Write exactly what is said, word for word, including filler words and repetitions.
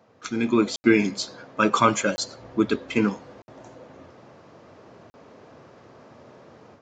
clinical experience, by contrast with the Pinot.